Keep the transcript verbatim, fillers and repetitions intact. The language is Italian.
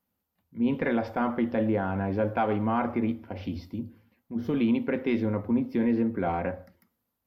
Mentre la stampa italiana esaltava i martiri fascisti, Mussolini pretese una punizione esemplare.